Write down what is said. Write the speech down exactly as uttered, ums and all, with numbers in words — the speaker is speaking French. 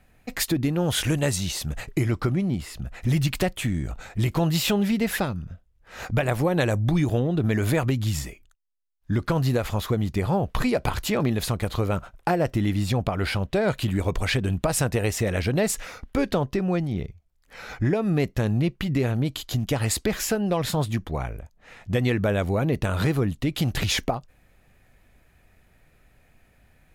Le texte dénonce le nazisme et le communisme, les dictatures, les conditions de vie des femmes. Balavoine a la bouille ronde, mais le verbe aiguisé. Le candidat François Mitterrand, pris à partie en mille neuf cent quatre-vingts à la télévision par le chanteur qui lui reprochait de ne pas s'intéresser à la jeunesse, peut en témoigner. L'homme est un épidermique qui ne caresse personne dans le sens du poil. Daniel Balavoine est un révolté qui ne triche pas.